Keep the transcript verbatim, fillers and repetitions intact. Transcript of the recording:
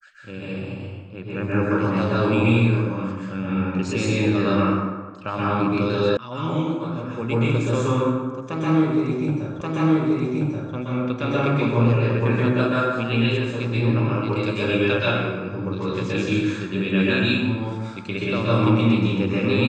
eh, eh, por ejemplo, con Estados Unidos, con, con el presidente Donald Trump y todo eso, aún las políticas son totalmente distintas, totalmente distintas, son totalmente contrarias. Por ejemplo, acá Milei dice que tiene una, una política libertaria, por decirlo así, de liberalismo, de que el Estado no tiene que intervenir.